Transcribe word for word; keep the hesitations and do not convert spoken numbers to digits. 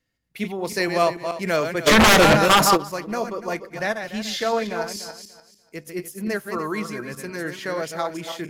people will say, well, you know, but you're not an apostle. It's like, no, but like that, he's showing us, it's it's in there for a reason. It's in there to show us how we should